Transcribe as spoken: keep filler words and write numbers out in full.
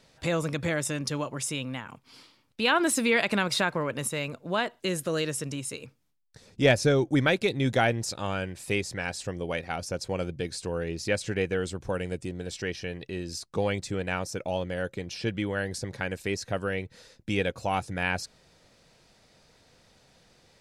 pales in comparison to what we're seeing now. Beyond the severe economic shock we're witnessing, what is the latest in D C? Yeah, so we might get new guidance on face masks from the White House. That's one of the big stories. Yesterday, there was reporting that the administration is going to announce that all Americans should be wearing some kind of face covering, be it a cloth mask.